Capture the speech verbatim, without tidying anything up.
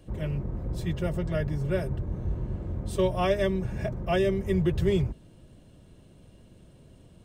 You can see traffic light is red. So I am I am in between.